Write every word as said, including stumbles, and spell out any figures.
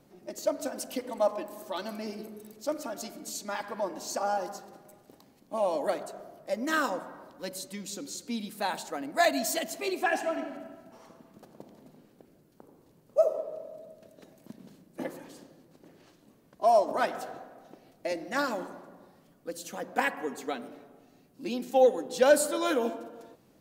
and sometimes kick them up in front of me, sometimes even smack them on the sides. All right, and now let's do some speedy fast running. Ready, set, speedy fast running. Woo! Very fast. All right, and now let's try backwards running. Lean forward just a little.